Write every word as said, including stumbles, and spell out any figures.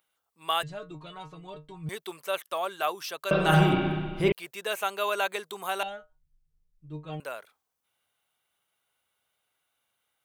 माझ्या दुकानासमोर तुम्ही तुमचा स्टॉल लावू शकत नाही हे कितीदा सांगावं लागेल तुम्हाला? दुकानदार.